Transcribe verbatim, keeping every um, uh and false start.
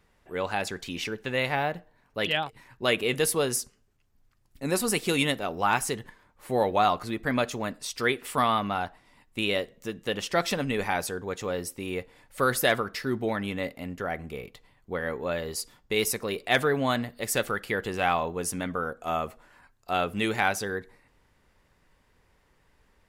Real Hazard t-shirt that they had. Like, yeah. like if this was, and this was a heel unit that lasted for a while because we pretty much went straight from uh, the, uh, the the destruction of New Hazard, which was the first ever Trueborn unit in Dragon Gate, where it was basically everyone except for Akira Tozawa was a member of of New Hazard.